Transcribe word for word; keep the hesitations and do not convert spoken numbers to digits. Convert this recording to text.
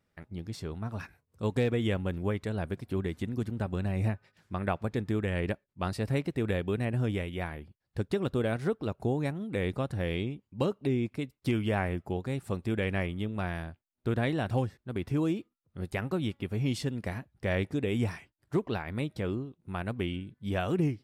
những cái sự mát lạnh. Ok, bây giờ mình quay trở lại với cái chủ đề chính của chúng ta bữa nay ha. Bạn đọc ở trên tiêu đề đó, bạn sẽ thấy cái tiêu đề bữa nay nó hơi dài dài. Thực chất là tôi đã rất là cố gắng để có thể bớt đi cái chiều dài của cái phần tiêu đề này, nhưng mà tôi thấy là thôi, nó bị thiếu ý. Và chẳng có việc gì phải hy sinh cả, kệ cứ để dài. Rút lại mấy chữ mà nó bị dở đi